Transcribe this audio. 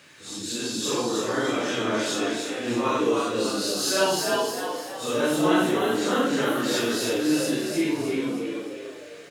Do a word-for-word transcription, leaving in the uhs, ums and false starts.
So we're very much interested in what those businesses sell. So that's one thing. Another difference is that this is people who